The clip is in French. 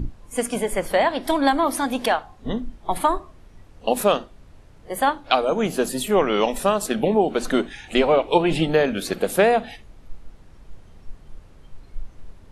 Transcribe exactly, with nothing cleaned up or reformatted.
C'est ce qu'ils essaient de faire, ils tendent la main au syndicat. Hum enfin Enfin C'est ça? Ah bah oui, ça c'est sûr, le enfin c'est le bon mot, parce que l'erreur originelle de cette affaire,